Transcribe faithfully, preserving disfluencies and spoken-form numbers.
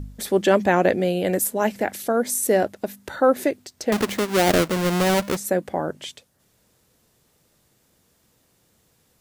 will jump out at me, and it's like that first sip of perfect temperature water when your mouth is so parched.